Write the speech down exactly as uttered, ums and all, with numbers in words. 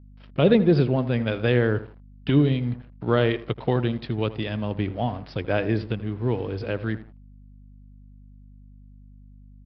But I think this is one thing that they're doing right according to what the M L B wants. Like, that is the new rule, is every